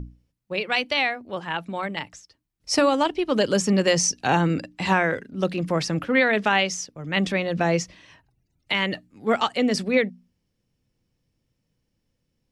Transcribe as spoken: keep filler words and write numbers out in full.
Wait right there. We'll have more next. So a lot of people that listen to this um, are looking for some career advice or mentoring advice. And we're in this weird